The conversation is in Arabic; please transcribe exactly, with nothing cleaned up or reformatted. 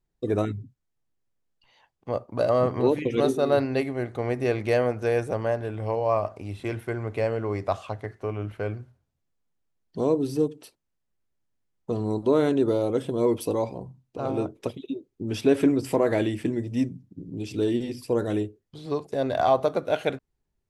يا جدعان. ما بقى ما مواقف فيش مثلا غريبة. نجم الكوميديا الجامد زي زمان اللي هو يشيل فيلم كامل ويضحكك طول الفيلم. اه بالظبط. فالموضوع يعني بقى رخم أوي بصراحة. اه تخيل مش لاقي فيلم تتفرج عليه، فيلم جديد مش لاقيه تتفرج عليه. بالظبط، يعني اعتقد اخر